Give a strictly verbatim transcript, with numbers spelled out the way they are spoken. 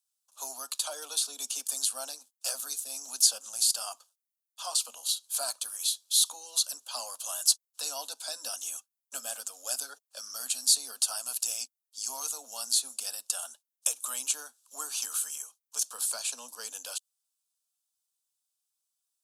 who work tirelessly to keep things running, everything would suddenly stop. Hospitals, factories, schools, and power plants, they all depend on you. No matter the weather, emergency, or time of day, you're the ones who get it done. At Grainger, we're here for you with professional-grade industrial